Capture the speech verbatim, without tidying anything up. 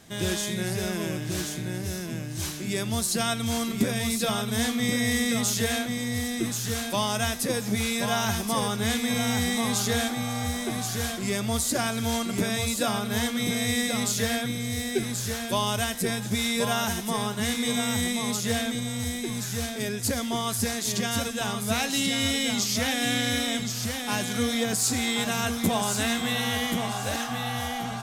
دشنه یه مسلمون پیدا نمیشه غارتت بی رحمان نمیشه یه مسلمون پیدا نمیشه غارتت بی رحمان نمیشه التماسش کردم ولی شم از روی سینت پا نمیشه